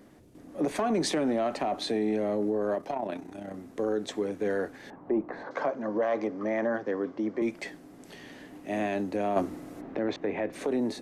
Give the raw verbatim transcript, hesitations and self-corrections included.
The findings during the autopsy uh, were appalling. Uh, birds with their beaks cut in a ragged manner. They were debeaked, and um, there was, they had foot, in,